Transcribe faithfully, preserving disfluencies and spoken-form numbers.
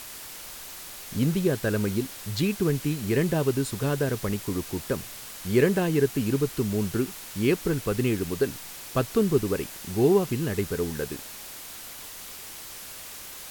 India தலைமையில் G twenty இரண்டாவது சுகாதார பணிக்குழு கூட்டம் இரண்டாயிரத்து இருபத்து மூன்று ஏப்ரல் பதினேழு முதல் பத்தொன்பது வரை கோவாவில் நடைபெறவுள்ளது.